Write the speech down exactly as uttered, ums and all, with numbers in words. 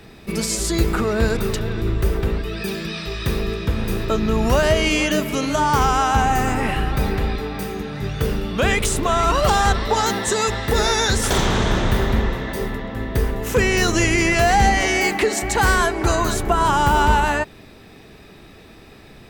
The secret and the weight of the lie makes my heart want to burst. Feel the ache as time goes by.